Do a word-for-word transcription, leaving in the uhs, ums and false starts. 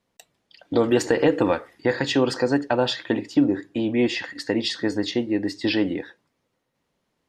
Но вместо этого я хочу рассказать о наших коллективных и имеющих историческое значение достижениях.